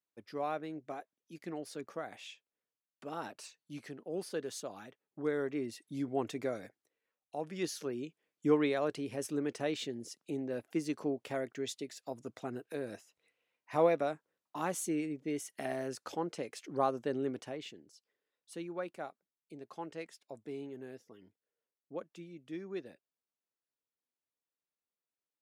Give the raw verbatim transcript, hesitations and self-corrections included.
for driving, but you can also crash. But you can also decide where it is you want to go. Obviously, your reality has limitations in the physical characteristics of the planet Earth. However, I see this as context rather than limitations. So you wake up in the context of being an Earthling. What do you do with it?